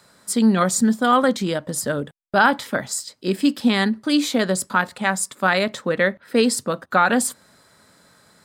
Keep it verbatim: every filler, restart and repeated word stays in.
Norse mythology episode. But first, if you can, please share this podcast via Twitter, Facebook, Goddess